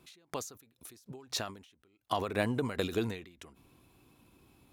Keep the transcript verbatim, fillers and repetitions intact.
Asia Pacific fistball ചാമ്പ്യൻഷിപ്പിൽ അവർ രണ്ട് മെഡലുകൾ നേടിയിട്ടുണ്ട്.